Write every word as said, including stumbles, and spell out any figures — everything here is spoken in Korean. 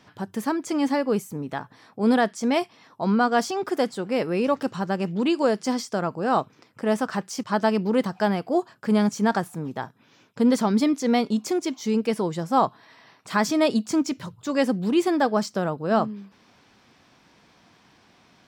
아파트 삼 층에 살고 있습니다. 오늘 아침에 엄마가 싱크대 쪽에 왜 이렇게 바닥에 물이 고였지 하시더라고요. 그래서 같이 바닥에 물을 닦아내고 그냥 지나갔습니다. 근데 점심쯤엔 이 층 집 주인께서 오셔서 자신의 이 층 집 벽 쪽에서 물이 샌다고 하시더라고요. 음.